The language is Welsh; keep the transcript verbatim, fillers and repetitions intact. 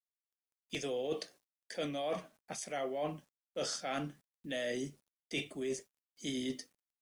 I ddod, cyngor, athrawon, bychan, neu, digwydd, hyd.